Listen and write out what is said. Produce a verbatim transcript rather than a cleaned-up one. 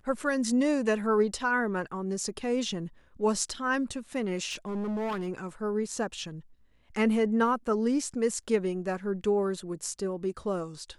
Her friends knew that her retirement on this occasion was timed to finish on the morning of her reception, and had not the least misgiving that her doors would still be closed.